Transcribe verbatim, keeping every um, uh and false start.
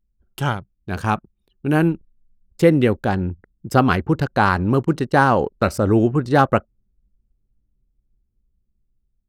ครับนะครับเพราะนั้นเช่นเดียวกันสมัยพุทธกาลเมื่อพุทธเจ้าตรัสรู้พุทธเจ้าประ